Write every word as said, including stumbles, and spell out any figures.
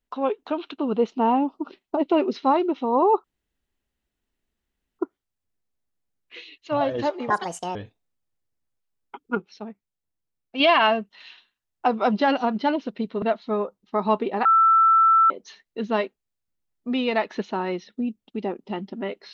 quite comfortable with this now. I thought it was fine before. So that I totally properly scary. Oh, sorry. Yeah, I'm I'm, jeal I'm jealous of people that for for a hobby, and it is like me and exercise. We we don't tend to mix.